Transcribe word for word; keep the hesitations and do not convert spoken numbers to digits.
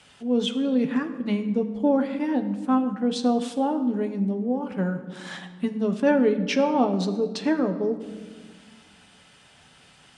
was really happening, the poor hen found herself floundering in the water, in the very jaws of the terrible